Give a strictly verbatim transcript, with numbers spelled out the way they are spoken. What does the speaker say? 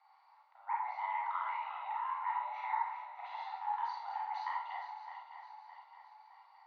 represented on a uh, revenue share, which is a split of percentages.